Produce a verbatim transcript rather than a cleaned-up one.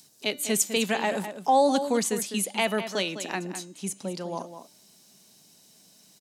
It's his favourite out of all the courses he's ever played, and he's played a lot.